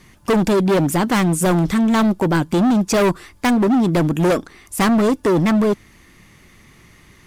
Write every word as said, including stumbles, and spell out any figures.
Cùng thời điểm giá vàng dòng Thăng Long của Bảo Tín Minh Châu tăng bốn nghìn đồng một lượng, giá mới từ năm mươi